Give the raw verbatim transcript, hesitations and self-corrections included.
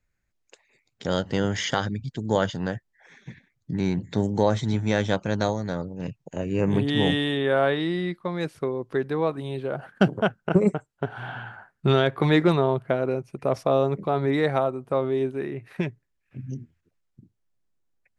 Que ela tem um charme que tu gosta, né? De, tu gosta de viajar pra dar o anel, né? Aí é muito bom. E aí começou, perdeu a linha já. Não é comigo não, cara. Você tá falando com a amiga errada, talvez aí.